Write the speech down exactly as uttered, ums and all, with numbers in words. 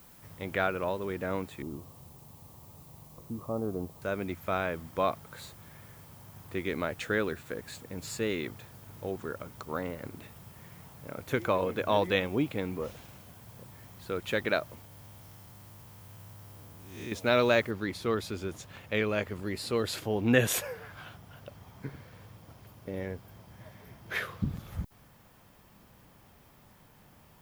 and got it all the way down to two hundred seventy-five bucks to get my trailer fixed, and saved over a grand. You know, it took all the all damn weekend, but so check it out. It's not a lack of resources, it's a lack of resourcefulness. And whew.